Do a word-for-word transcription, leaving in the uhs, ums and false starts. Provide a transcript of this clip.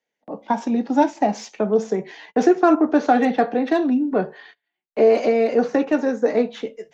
facilita os acessos para você. Eu sempre falo para o pessoal, gente, aprende a língua. É, é, eu sei que às vezes a gente